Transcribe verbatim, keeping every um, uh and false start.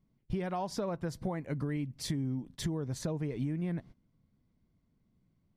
He had also at this point agreed to tour the Soviet Union